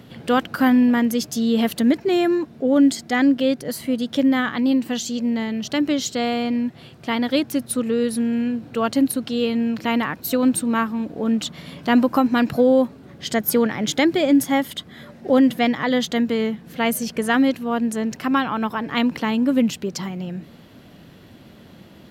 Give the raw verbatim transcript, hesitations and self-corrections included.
Dort kann man sich die Hefte mitnehmen und dann gilt es für die Kinder an den verschiedenen Stempelstellen kleine Rätsel zu lösen, dorthin zu gehen, kleine Aktionen zu machen und dann bekommt man pro Station einen Stempel ins Heft und wenn alle Stempel fleißig gesammelt worden sind, kann man auch noch an einem kleinen Gewinnspiel teilnehmen.